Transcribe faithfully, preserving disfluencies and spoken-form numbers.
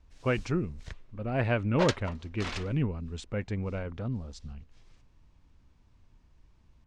Quite true, but I have no account to give to anyone respecting what I have done last night.